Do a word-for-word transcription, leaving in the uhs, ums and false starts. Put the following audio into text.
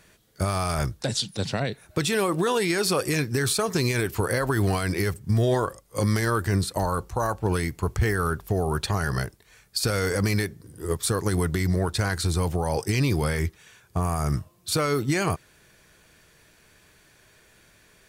Uh, that's that's right. But, you know, it really is, a, it, there's something in it for everyone if more Americans are properly prepared for retirement. So, I mean, it certainly would be more taxes overall anyway. Um, so, yeah.